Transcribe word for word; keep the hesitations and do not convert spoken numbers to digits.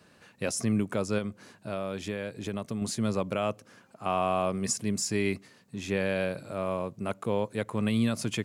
jasným důkazem, že, že na to musíme zabrat a myslím si, že jako, jako není na co čekat.